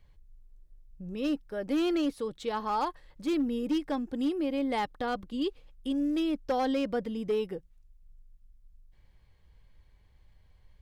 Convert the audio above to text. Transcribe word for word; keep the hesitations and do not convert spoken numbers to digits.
में कदें नेईं सोचेआ हा जे मेरी कंपनी मेरे लैपटाप गी इन्ने तौले बदली देग!